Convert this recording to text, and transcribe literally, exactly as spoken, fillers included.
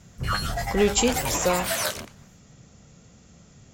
включить пса